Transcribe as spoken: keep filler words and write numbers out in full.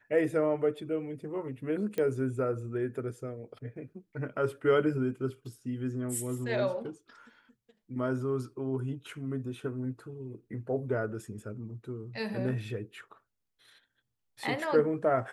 É isso, é uma batida muito envolvente, mesmo que às vezes as letras são as piores letras possíveis em algumas São. músicas, mas os- o ritmo me deixa muito empolgado, assim, sabe? Muito Aham. energético. Deixa eu É, te não. perguntar,